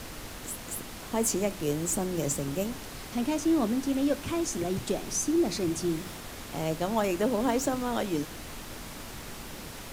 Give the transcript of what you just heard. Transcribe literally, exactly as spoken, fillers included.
開始一卷新嘅聖經。很開心，我們今天又開始了一卷新的聖經。誒、呃，咁我亦都好開心啦！我完